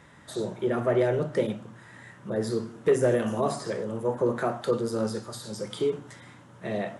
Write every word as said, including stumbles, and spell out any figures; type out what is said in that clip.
irá variar no tempo, mas o Pesaré Amostra, eu não vou colocar todas as equações aqui, é,